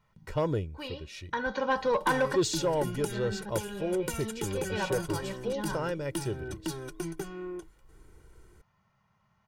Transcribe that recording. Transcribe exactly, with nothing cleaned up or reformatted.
coming Qui for the sheep. Hanno trovato alloc- This psalm gives us a full picture of the shepherd's full-time activities.